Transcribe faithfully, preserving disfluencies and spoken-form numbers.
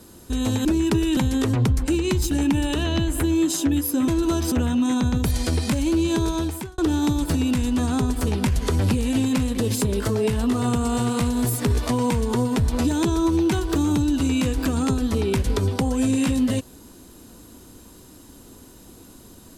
Hiç lemez hiç misal var soramaz. Beni alsana affine nafim, yerime bir şey koyamaz. Oh, yanımda kal diye kal diye o yerinde.